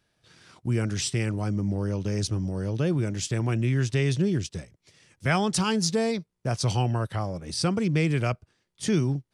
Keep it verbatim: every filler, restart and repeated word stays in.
We understand why Memorial Day is Memorial Day. We understand why New Year's Day is New Year's Day. Valentine's Day, that's a Hallmark holiday. Somebody made it up to